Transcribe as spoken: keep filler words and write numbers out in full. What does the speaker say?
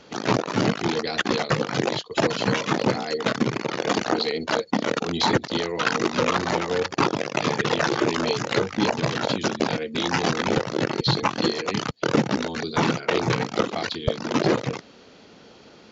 legati al disco socio-agrario. Presente ogni sentiero ha un numero di riferimento, quindi abbiamo deciso di dare dei nomi ai sentieri in modo da rendere più facile